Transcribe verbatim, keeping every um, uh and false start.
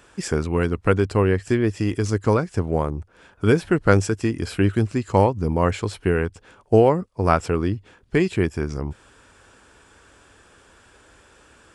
cases where the predatory activity is a collective one. This propensity is frequently called the martial spirit, or, laterally, patriotism.